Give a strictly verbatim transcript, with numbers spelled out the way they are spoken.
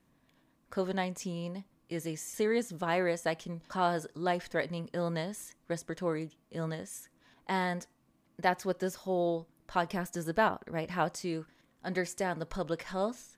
COVID nineteen is a serious virus that can cause life-threatening illness, respiratory illness. And that's what this whole podcast is about, right? How to understand the public health